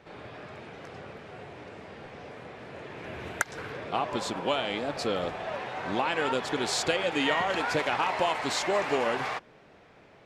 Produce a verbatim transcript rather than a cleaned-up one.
Opposite way. That's a liner that's going to stay in the yard and take a hop off the scoreboard.